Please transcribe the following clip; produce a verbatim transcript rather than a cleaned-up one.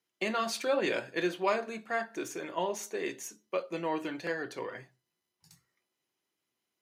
In Australia, it is widely practiced in all states but the Northern Territory.